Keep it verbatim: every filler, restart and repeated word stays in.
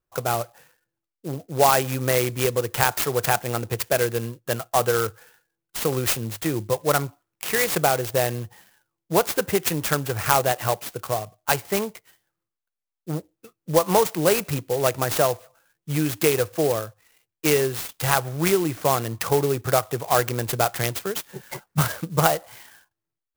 about why you may be able to capture what's happening on the pitch better than, than other solutions do. But what I'm curious about is then, what's the pitch in terms of how that helps the club? I think w- what most lay people like myself use data for is to have really fun and totally productive arguments about transfers. But